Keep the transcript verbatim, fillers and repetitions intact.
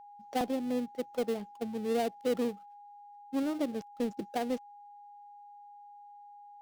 mayoritariamente por la comunidad yoruba, uno de los principales